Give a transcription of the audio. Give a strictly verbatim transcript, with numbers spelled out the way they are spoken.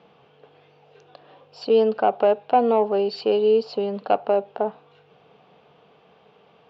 свинка пеппа новые серии свинка пеппа